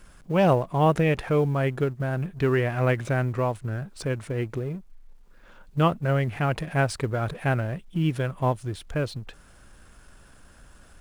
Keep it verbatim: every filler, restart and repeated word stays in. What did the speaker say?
"Well, are they at home, my good man?" Darya Alexandrovna said vaguely, not knowing how to ask about Anna, even of this peasant.